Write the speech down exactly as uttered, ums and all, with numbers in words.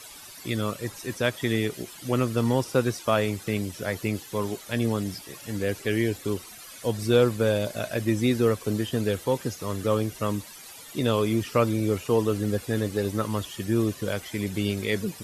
You know, it's it's actually one of the most satisfying things, I think, for anyone in their career to observe a, a disease or a condition they're focused on, going from, you know, you shrugging your shoulders in the clinic, there is not much to do, to actually being able to